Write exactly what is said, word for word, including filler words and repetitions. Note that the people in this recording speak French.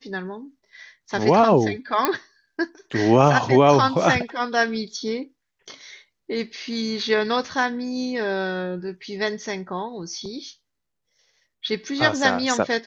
finalement. Ça fait Waouh! trente-cinq ans. Ça Waouh! fait Waouh! trente-cinq ans d'amitié. Et puis j'ai un autre ami euh, depuis vingt-cinq ans aussi. J'ai Ah, plusieurs ça, amis en ça, fait